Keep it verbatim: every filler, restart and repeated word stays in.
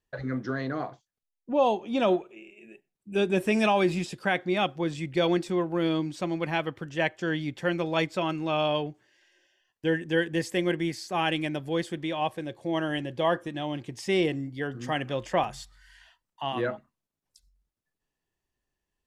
letting them drain off. Well, you know, the, the thing that always used to crack me up was you'd go into a room, someone would have a projector, you turn the lights on low, there, there, this thing would be sliding and the voice would be off in the corner in the dark that no one could see, and you're mm-hmm. trying to build trust. Um, yeah.